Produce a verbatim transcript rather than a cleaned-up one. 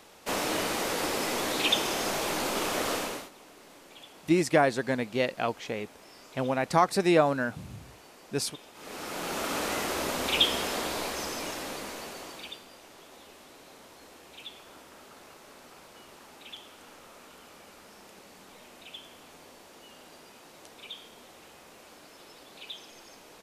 These guys are going to get elk shape. And when I talk to the owner, this